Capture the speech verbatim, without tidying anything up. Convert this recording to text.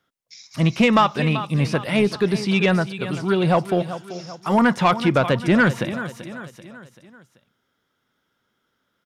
And he came up and he, and he said, hey, it's good to see you again. That's, that was really helpful. I want to talk to you about that dinner thing.